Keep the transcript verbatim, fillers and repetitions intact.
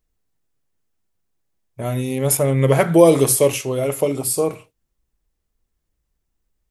يعني مثلا انا بحب وائل جسار شويه، عارف وائل جسار؟